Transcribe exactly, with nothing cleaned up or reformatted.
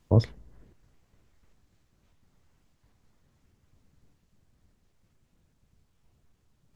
اصلا.